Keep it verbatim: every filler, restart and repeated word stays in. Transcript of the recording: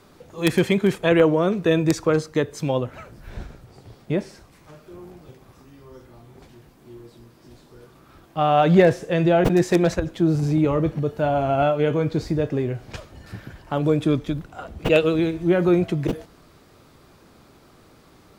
if you think with area one, then the squares get smaller. Yes? Aren't there only like three origami with zeros and three squared? Uh, yes, and they are in the same S L two Z orbit, but uh, we are going to see that later. I'm going to, to uh, yeah, we are going to get